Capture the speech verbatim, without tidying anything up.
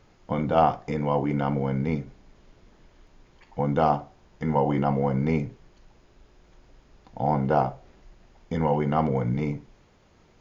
Onda inwawi namuenni. Onda inwawi namuenni. Onda inwawi namuenni.